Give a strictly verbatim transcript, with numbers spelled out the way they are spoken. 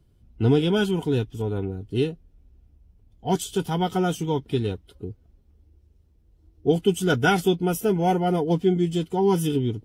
Nimaga majbur qilyapmiz odamlarni? Ochiqcha tabaqalashuvga olib kelyapti-ku. O'qituvchilar dars o'tmasdan borib ana open byudjetga ovoz yig'ib yuribdi.